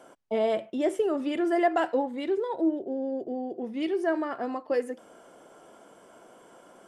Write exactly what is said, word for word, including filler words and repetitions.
É, e assim, o vírus, ele é, o vírus não, o, o, o, o vírus é uma, é uma coisa que